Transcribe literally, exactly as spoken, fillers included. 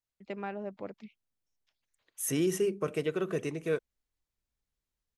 el tema de los deportes. Sí, sí, porque yo creo que tiene que